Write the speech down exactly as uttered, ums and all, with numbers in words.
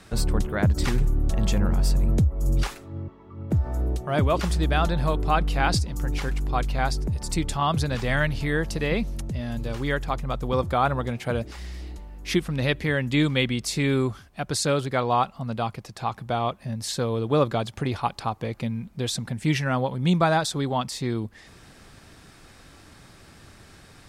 us toward gratitude and generosity. All right, welcome to the Abound in Hope podcast, Imprint Church podcast. It's two Toms and a Darren here today, and uh, we are talking about the will of God, and we're going to try to shoot from the hip here and do maybe two episodes. We got a lot on the docket to talk about, and so the will of God's a pretty hot topic, and there's some confusion around what we mean by that, so we want to